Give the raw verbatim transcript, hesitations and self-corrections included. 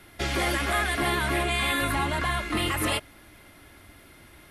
'Cause I'm all about him, and it's all about me. I swear.